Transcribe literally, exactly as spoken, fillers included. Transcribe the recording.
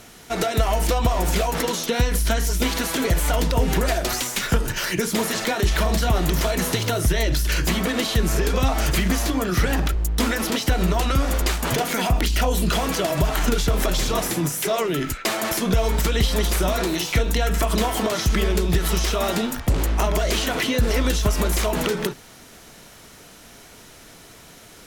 Deine Aufnahme auf lautlos stellst, heißt es nicht, dass du jetzt Sounddope rappst. Das muss ich gar nicht kontern, du findest dich da selbst. Wie bin ich in Silber? Wie bist du in Rap? Du nennst mich dann Nonne? Dafür hab ich tausend Konter, aber alle schon verschossen, sorry. Zu der Hook will ich nicht sagen, ich könnte dir einfach nochmal spielen, um dir zu schaden. Aber ich hab hier ein Image, was mein Soundbild betrifft.